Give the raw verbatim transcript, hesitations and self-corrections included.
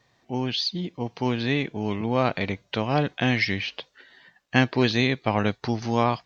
Aussi opposé aux lois électorales injustes, imposées par le pouvoir